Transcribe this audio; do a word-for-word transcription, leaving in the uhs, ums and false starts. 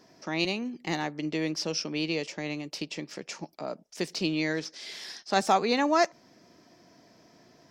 training, and I've been doing social media training and teaching for uh, fifteen years. So I thought, well, you know what?